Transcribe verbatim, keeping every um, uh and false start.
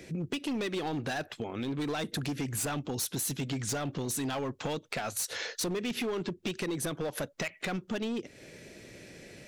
picking maybe on that one, and we like to give examples, specific examples in our podcasts. So maybe if you want to pick an example of a tech company